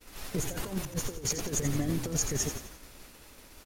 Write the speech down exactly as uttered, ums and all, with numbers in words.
Está compuesto de siete segmentos que se